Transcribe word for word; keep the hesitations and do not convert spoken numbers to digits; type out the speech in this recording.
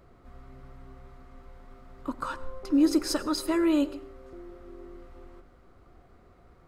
Oh Gott, the music's so atmospheric.